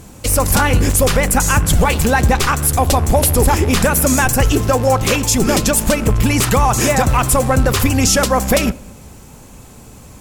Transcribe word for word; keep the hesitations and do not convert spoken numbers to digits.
So tight, so better act right like the acts of apostle. It doesn't matter if the world hates you, just pray to please God, the author and the finisher of faith.